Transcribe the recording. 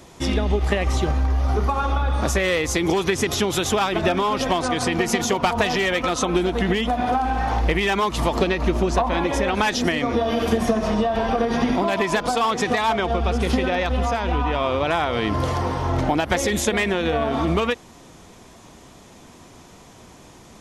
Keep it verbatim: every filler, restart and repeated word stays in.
Président, votre réaction? C'est, c'est une grosse déception ce soir, évidemment. Je pense que c'est une déception partagée avec l'ensemble de notre public. Évidemment qu'il faut reconnaître que Fos a fait un excellent match, mais on a des absents, et cetera. Mais on ne peut pas se cacher derrière tout ça. Je veux dire, euh, voilà, euh, on a passé une semaine, euh, une mauvaise...